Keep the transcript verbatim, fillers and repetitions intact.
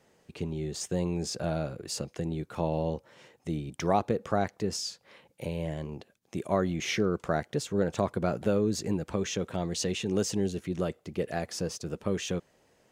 You can use things, uh, something you call the drop it practice and the are you sure practice. We're going to talk about those in the post-show conversation. Listeners, if you'd like to get access to the post-show